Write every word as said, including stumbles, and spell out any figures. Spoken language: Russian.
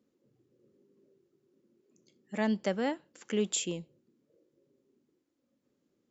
рен тв включи